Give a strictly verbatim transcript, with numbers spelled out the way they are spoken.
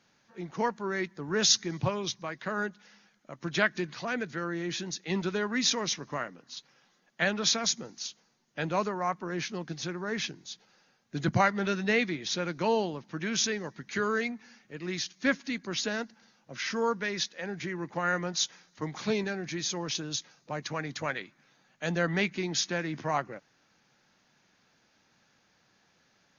incorporate the risk imposed by current uh, projected climate variations into their resource requirements and assessments and other operational considerations. The Department of the Navy set a goal of producing or procuring at least fifty percent of shore-based energy requirements from clean energy sources by twenty twenty, and they're making steady progress.